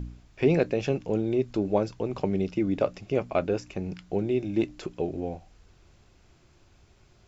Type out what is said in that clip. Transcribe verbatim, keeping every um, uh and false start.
Paying attention only to one's own community without thinking of others can only lead to A war.